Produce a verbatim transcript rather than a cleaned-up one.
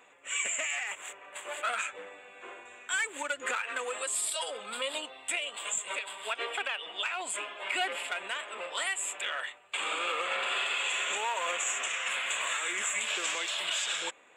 uh, I would have gotten away with so many things if it wasn't for that lousy good-for-nothing Lester. Uh, boss, I think there might be someone...